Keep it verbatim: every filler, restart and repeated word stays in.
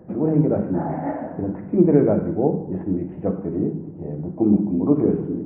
을 해결하시는 이런 특징들을 가지고 예수님의 기적들이 이렇게 묶음 묶음으로 되어 있습니다.